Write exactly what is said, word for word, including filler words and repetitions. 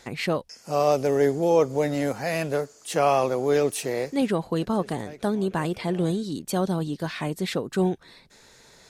感受。Uh, the reward when you hand a child a wheelchair. 那种回报感，当你把一台轮椅交到一个孩子手中。